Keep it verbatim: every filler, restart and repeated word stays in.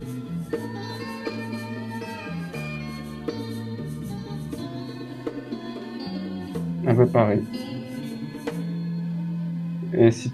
Un peu pareil. Et si